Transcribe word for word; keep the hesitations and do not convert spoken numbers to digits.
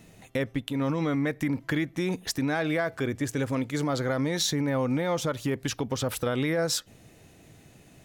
Επικοινωνούμε με την Κρήτη. Στην άλλη άκρη της τηλεφωνικής μας γραμμής είναι ο νέος Αρχιεπίσκοπος Αυστραλίας,